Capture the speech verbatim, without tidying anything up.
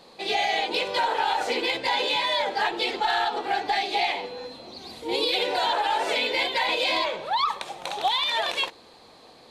Є, ніхто грошей не дає, там дід бабу продає. Ніхто грошей не дає.